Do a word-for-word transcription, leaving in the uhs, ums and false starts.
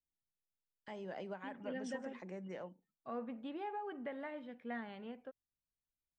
ايوه ايوه، عار- ب- الكلام ده بشوف بقى. الحاجات دي او. اه بتجيبيها بقى وتدلعي شكلها، يعني هي